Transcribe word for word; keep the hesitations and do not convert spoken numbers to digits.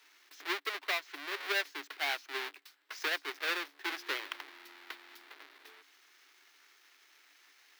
Sweeping across the Midwest this past week, Seth is headed to the stand.